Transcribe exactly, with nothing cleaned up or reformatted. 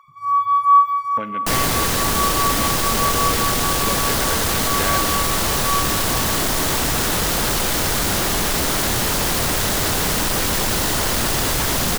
When the